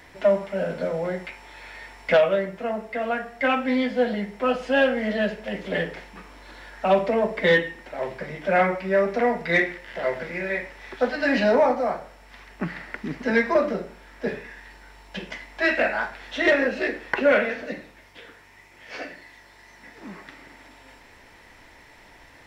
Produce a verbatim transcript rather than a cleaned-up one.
Então, para hoje, que ela entrou com aquela camisa ali para servir esse teclado. Ao troquete, troquete, troquete, ao troquete, troquete. Até te dice, guarda, te ne conto? Te te la, sì, sì, sì.